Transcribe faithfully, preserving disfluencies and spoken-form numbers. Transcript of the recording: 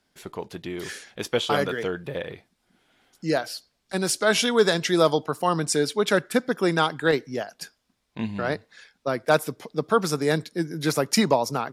difficult to do, especially on the third day. Yes. And especially with entry-level performances, which are typically not great yet, mm-hmm. right? Like that's the the purpose of the end. Just like T-ball is not